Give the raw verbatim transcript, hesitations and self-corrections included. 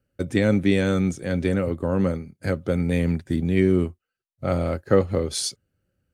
Dan Viens and Dana O'Gorman have been named the new uh, co-hosts